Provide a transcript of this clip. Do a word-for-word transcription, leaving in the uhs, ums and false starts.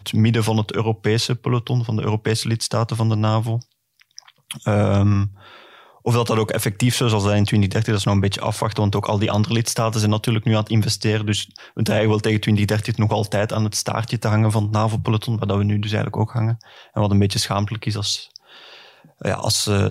het midden van het Europese peloton, van de Europese lidstaten van de NAVO. Um, of dat dat ook effectief zou zijn in twintig dertig, dat is nog een beetje afwachten, want ook al die andere lidstaten zijn natuurlijk nu aan het investeren. Dus we dreigen wel tegen twintig dertig nog altijd aan het staartje te hangen van het NAVO-peloton, waar dat we nu dus eigenlijk ook hangen. En wat een beetje schaamtelijk is als, ja, als uh,